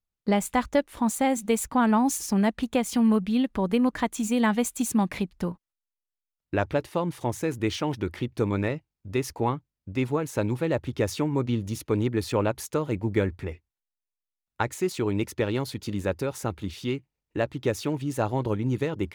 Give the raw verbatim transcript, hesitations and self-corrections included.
La start-up française Descoin lance son application mobile pour démocratiser l'investissement crypto. La plateforme française d'échange de crypto-monnaies, Descoin, dévoile sa nouvelle application mobile disponible sur l'App Store et Google Play. Axée sur une expérience utilisateur simplifiée, l'application vise à rendre l'univers des